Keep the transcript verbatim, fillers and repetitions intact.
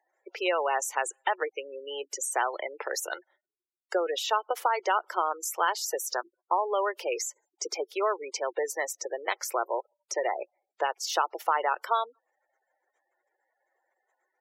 P O S has everything you need to sell in person. Go to shopify.com slash system, all lowercase, to take your retail business to the next level today. That's shopify dot com.